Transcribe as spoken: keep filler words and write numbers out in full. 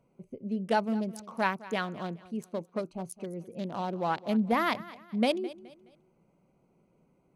the government's crackdown on peaceful protesters in Ottawa, and that many